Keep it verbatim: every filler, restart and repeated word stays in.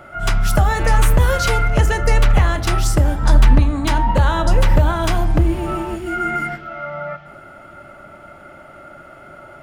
Что это значит, если ты прячешься от меня до выходных?